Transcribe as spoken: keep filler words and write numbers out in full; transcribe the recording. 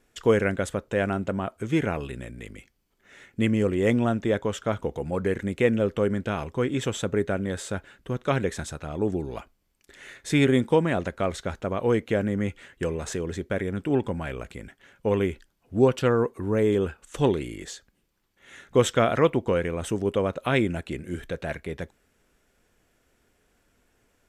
koirankasvattajan antama virallinen nimi. Nimi oli englantia, koska koko moderni kennel-toiminta alkoi Isossa Britanniassa tuhatkahdeksansataaluvulla. Siirin komealta kalskahtava oikea nimi, jolla se olisi pärjännyt ulkomaillakin, oli Water Rail Follies. Koska rotukoirilla suvut ovat ainakin yhtä tärkeitä